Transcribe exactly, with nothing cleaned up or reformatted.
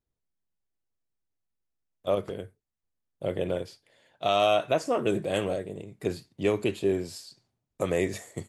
Okay. Okay, nice. Uh, that's not really bandwagoning because Jokic is amazing.